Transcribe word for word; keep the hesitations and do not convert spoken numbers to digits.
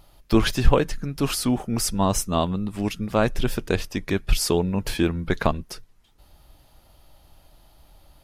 Durch die heutigen Durchsuchungsmaßnahmen wurden weitere verdächtige Personen und Firmen bekannt.